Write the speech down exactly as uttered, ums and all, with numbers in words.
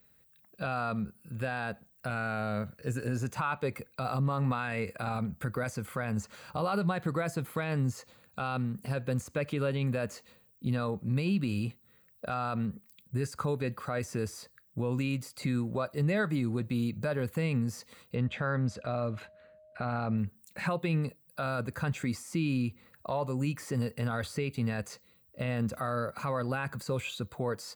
um, that uh, is, is a topic uh, among my um, progressive friends. A lot of my progressive friends um, have been speculating that, you know, maybe um, this COVID crisis will lead to what, in their view, would be better things in terms of um, helping uh, the country see all the leaks in, in our safety net and our how our lack of social supports